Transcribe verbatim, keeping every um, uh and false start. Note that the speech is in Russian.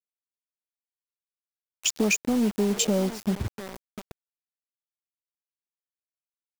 Что, что не получается?